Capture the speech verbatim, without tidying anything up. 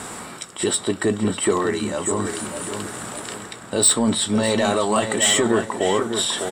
Just a good majority of them. This one's made out of like a sugar quartz.